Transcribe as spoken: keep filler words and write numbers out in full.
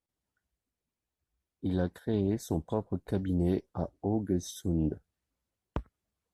Il a créé son propre cabinet à Haugesund.